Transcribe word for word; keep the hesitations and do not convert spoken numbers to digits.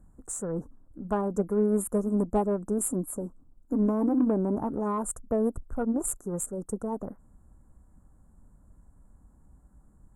luxury, by degrees getting the better of decency, the men and women at last bathed promiscuously together.